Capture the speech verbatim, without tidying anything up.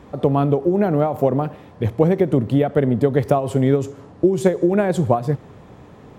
tomando una nueva forma después de que Turquía permitió que Estados Unidos use una de sus bases